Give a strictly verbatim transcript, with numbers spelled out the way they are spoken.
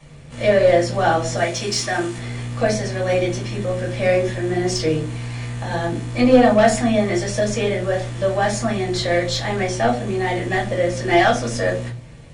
area as well. So I teach some courses related to people preparing for ministry. Um, Indiana Wesleyan is associated with the Wesleyan Church. I myself am United Methodist, and I also serve